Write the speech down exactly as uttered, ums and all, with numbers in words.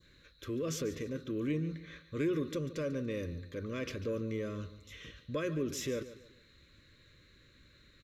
thu a soi thena turin ril ru chong chai na nen kan ngai thadon nia Bible share